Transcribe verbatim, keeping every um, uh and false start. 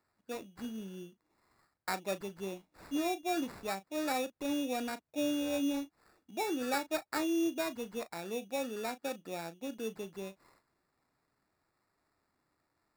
kple dziyiyi. Agɔdzedze siwo bɔluƒoaƒelawo te ŋu wɔna koŋue nye bɔlu la ƒe anyigbadzedze alo bɔlu la ƒe ɖoagodozedze.